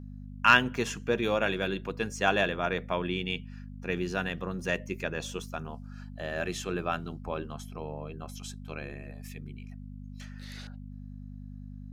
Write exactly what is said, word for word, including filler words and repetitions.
anche superiore a livello di potenziale alle varie Paolini, Trevisan e Bronzetti, che adesso stanno eh, risollevando un po' il nostro, il nostro settore femminile.